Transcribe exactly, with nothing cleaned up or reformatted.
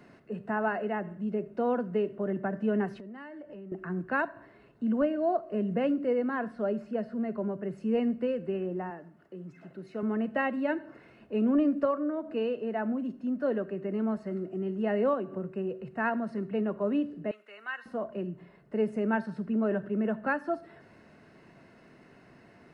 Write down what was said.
estaba, era director de, por el Partido Nacional en ANCAP, y luego el veinte de marzo, ahí sí asume como presidente de la institución monetaria, en un entorno que era muy distinto de lo que tenemos en, en el día de hoy, porque estábamos en pleno COVID, veinte de marzo, el trece de marzo supimos de los primeros casos.